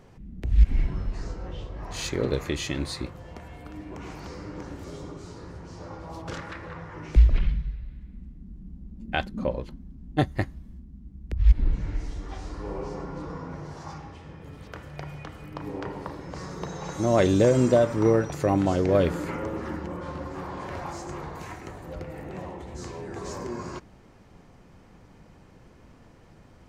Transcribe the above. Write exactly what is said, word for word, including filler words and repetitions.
Shield efficiency. Cat call. No, I learned that word from my wife.